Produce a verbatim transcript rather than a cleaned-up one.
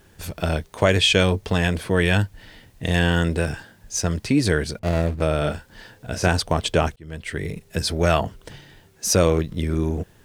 Uh, quite a show planned for you, and uh, some teasers of uh, a Sasquatch documentary as well. So you